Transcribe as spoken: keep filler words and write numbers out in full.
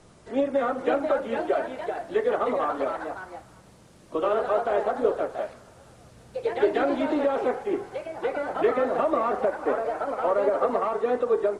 कश्मीर में हम जंग तो जीत गए, लेकिन हम हार गए। खुदा न खास्ता ऐसा भी हो सकता है कि जंग जीती जा सकती, लेकिन हम हार सकते हैं, और अगर हम हार जाए तो वो जंग